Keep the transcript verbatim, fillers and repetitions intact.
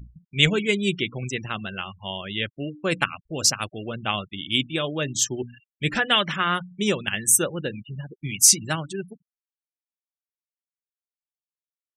你会愿意给空间他们啦，也不会打破砂锅问到底，一定要问出你看到他面有难色，或者你听他的语气，你知道就是不